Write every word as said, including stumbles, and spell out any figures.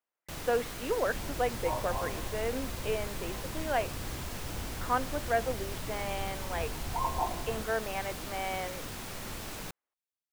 So she works with like big corporations in basically like conflict resolution, like anger management,